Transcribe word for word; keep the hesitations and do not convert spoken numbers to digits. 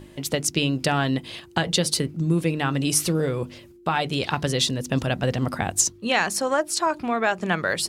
that's being done uh, just to moving nominees through by the opposition that's been put up by the Democrats. Yeah, so let's talk more about the numbers.